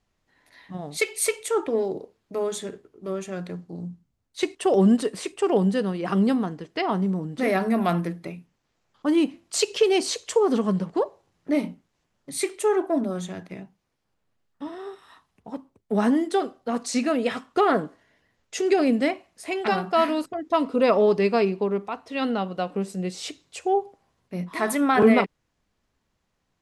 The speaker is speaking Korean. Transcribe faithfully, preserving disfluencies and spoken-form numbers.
어. 식, 식초도 넣으셔, 넣으셔야 되고. 식초 언제, 식초를 언제 넣어? 양념 만들 때? 아니면 네, 언제? 양념 만들 때. 아니, 치킨에 식초가 들어간다고? 네. 식초를 꼭 넣으셔야 돼요. 아, 완전, 나 지금 약간 충격인데? 아, 생강가루, 설탕, 그래, 어, 내가 이거를 빠뜨렸나 보다. 그럴 수 있는데, 식초? 네. 다진 얼마? 마늘